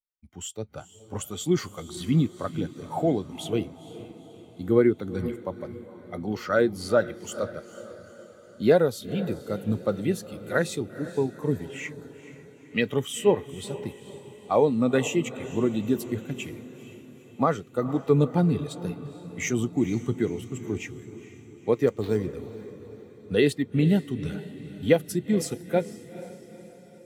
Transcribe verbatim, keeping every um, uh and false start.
Пустота. Просто слышу, как звенит проклятое холодом своим. И говорю тогда не впопад. Оглушает сзади пустота. Я раз видел, как на подвеске красил купол кровельщик. Метров сорок высоты. А он на дощечке, вроде детских качелей. Мажет, как будто на панели стоит. Еще закурил, папироску скручивает. Вот я позавидовал. Да если б меня туда, я вцепился б как...